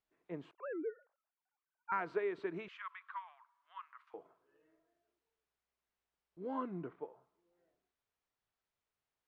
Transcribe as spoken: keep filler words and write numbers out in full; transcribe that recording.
In Isaiah said, he shall be called Wonderful. Wonderful.